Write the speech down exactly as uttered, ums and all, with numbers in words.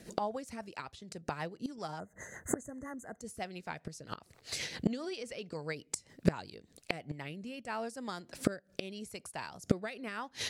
always have the option to buy what you love for sometimes up to seventy-five percent off. Nuuly is a great value at ninety-eight dollars a month for any six styles. But right now,